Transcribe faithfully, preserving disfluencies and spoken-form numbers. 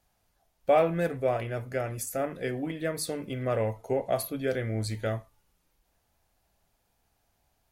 Palmer va in Afghanistan e Williamson in Marocco a studiare musica.